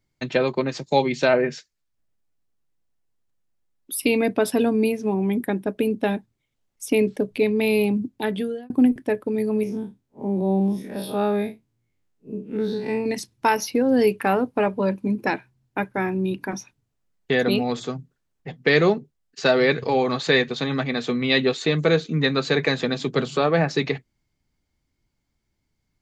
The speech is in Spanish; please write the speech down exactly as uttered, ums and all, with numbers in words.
enganchado con ese hobby, ¿sabes? Sí, me pasa lo mismo, me encanta pintar. Siento que me ayuda a conectar conmigo misma o suave, un espacio dedicado para poder pintar acá en mi casa. Qué ¿Sí? hermoso. Espero saber, o no sé, esto es una imaginación mía, yo siempre intento hacer canciones súper suaves, así que